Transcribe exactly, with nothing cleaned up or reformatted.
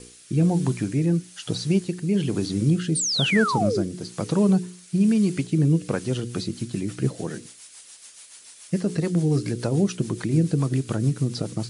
Я мог быть уверен, что Светик, вежливо извинившись, сошлется на занятость патрона и не менее пяти минут продержит посетителей в прихожей. Это требовалось для того, чтобы клиенты могли проникнуться от нас